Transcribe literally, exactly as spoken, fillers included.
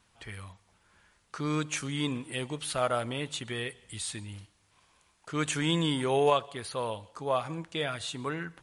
되어 그 주인 애굽 사람의 집에 있으니 그 주인이 여호와께서 그와 함께 하심을